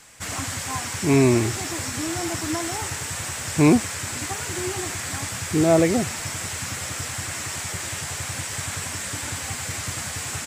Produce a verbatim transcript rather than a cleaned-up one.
Hmm. Hmm? Na lagi.